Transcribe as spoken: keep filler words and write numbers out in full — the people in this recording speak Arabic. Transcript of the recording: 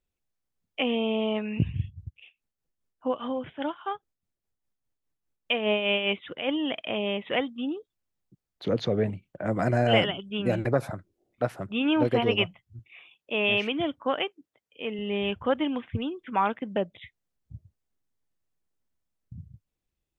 آم، هو هو الصراحة آه، سؤال آه، سؤال ديني. سؤال صعباني، أم- لا انا لا يعني ديني. بفهم بفهم ديني ده بجد وسهل والله. جدا. آه، ماشي. من القائد اللي قاد المسلمين في معركة بدر؟